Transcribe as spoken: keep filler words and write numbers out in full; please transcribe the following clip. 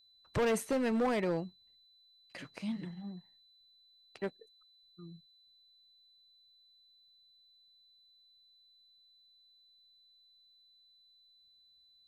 Por este me muero. Creo que no. Creo que no.